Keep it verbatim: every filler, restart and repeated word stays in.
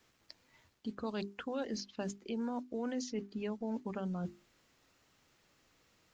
Die Korrektur ist fast immer ohne Sedierung oder Narkose.